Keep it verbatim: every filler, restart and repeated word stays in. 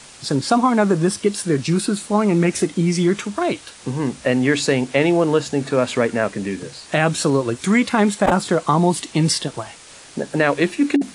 And somehow or another, this gets their juices flowing and makes it easier to write. Mm-hmm. And you're saying anyone listening to us right now can do this? Absolutely. Three times faster, almost instantly. Now, if you can